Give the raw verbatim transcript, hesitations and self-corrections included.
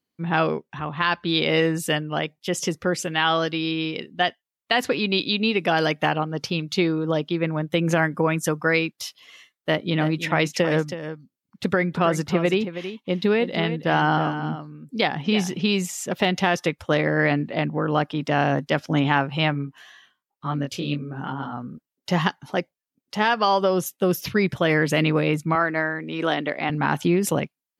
how how happy he is and like just his personality. That that's what you need. You need a guy like that on the team too. Like even when things aren't going so great, that you know that, he, you tries know, he tries to. to to bring positivity, bring positivity into it. Into and, it. Um, um, yeah, he's, yeah. he's a fantastic player and, and we're lucky to definitely have him on the team. Um, to have like, to have all those, those three players anyways, Marner, Nylander and Matthews, like